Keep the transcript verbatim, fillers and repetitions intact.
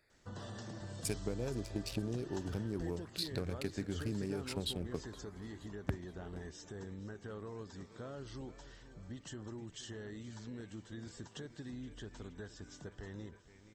Cette ballade est sélectionnée aux Grammy Awards dans la catégorie meilleure chanson pop. Biće vruće između trideset četiri i četrdeset stepeni.